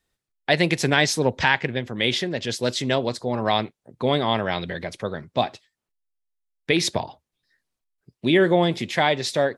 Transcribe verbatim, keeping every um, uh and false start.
I think it's a nice little packet of information that just lets you know what's going around, going on around the Bearcats program. But baseball, we are going to try to start